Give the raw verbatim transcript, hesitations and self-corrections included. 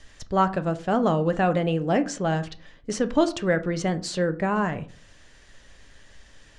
This block of Othello without any legs left is supposed to represent Sir Guy.